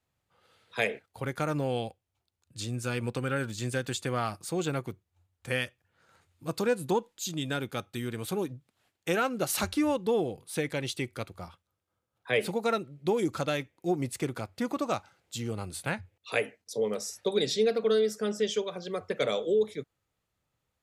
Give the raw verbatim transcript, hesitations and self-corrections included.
はい。これからの人材、求められる人材としては、そうじゃなくって、まあ、とりあえずどっちになるかっていうよりも、その選んだ先をどう成果にしていくかとか、はい、そこからどういう課題を見つけるかっていうことが重要なんですね。はい、そう思います。特に新型コロナウイルス感染症が始まってから大きく